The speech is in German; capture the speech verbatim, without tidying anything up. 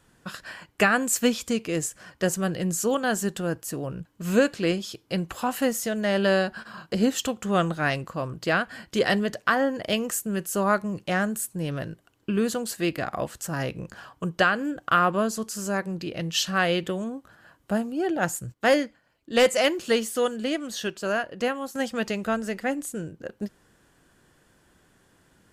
Ganz wichtig ist, dass man in so einer Situation wirklich in professionelle Hilfsstrukturen reinkommt, ja, die einen mit allen Ängsten, mit Sorgen ernst nehmen, Lösungswege aufzeigen und dann aber sozusagen die Entscheidung bei mir lassen. Weil letztendlich so ein Lebensschützer, der muss nicht mit den Konsequenzen